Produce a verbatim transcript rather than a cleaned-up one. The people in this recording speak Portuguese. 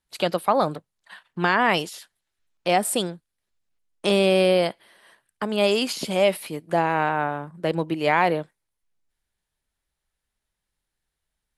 de quem eu tô falando. Mas, é assim, é, a minha ex-chefe da, da imobiliária,